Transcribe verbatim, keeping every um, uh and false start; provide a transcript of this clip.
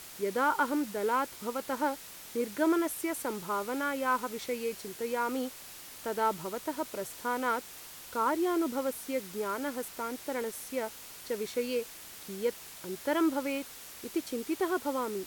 यदा अहं दलात् भवतः निर्गमनस्य सम्भावनायाः विषये चिन्तयामि तदा भवतः प्रस्थानात् कार्यानुभवस्य ज्ञानहस्तान्तरणस्य च विषये कियत् अन्तरं भवेत् इति चिन्तितः भवामि।